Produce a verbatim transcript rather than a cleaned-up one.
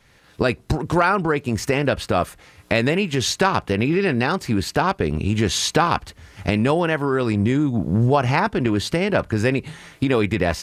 like groundbreaking stand-up stuff. And then he just stopped, and he didn't announce he was stopping. He just stopped, and no one ever really knew what happened to his stand-up, because then he, you know, he did